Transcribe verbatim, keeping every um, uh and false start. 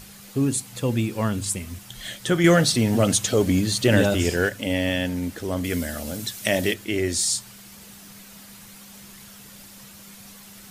Who is Toby Orenstein? Toby Orenstein runs Toby's Dinner yes. Theater in Columbia, Maryland, and it is